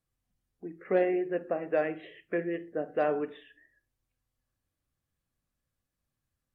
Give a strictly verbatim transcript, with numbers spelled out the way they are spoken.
We pray that by thy Spirit that thou wouldst